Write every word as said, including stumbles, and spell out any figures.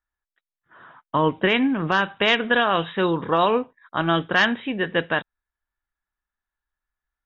El tren va perdre el seu rol en el trànsit de persones.